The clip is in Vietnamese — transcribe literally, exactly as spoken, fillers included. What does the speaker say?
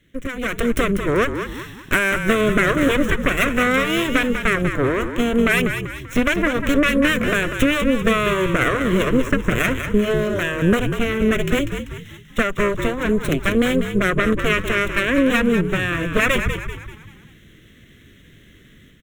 Theo dõi chương trình của à, về bảo hiểm sức khỏe với văn phòng của Kim Anh. Thì văn phòng Kim Anh á, là chuyên về bảo hiểm sức khỏe như là Medicare, Medicaid cho cô chú anh chị em em và Medicare cho cá nhân và gia đình.